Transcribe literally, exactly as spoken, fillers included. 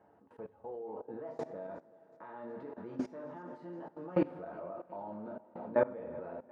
for Hall Leicester and the Southampton Mayflower on November